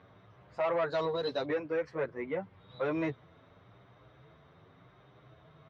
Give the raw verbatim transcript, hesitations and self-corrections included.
સારવાર ચાલુ કરી, ત્યાં બેન તો એક્સપાયર થઈ ગયા. હવે એમની